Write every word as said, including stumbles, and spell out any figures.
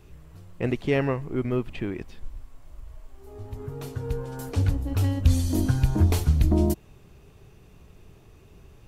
and the camera will move to it.